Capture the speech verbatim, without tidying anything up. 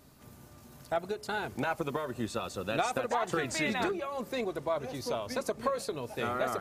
Have a good time. Not for the barbecue sauce, so that's, Not for that's the barbecue. Do your own thing with the barbecue sauce. That's a personal thing. That's a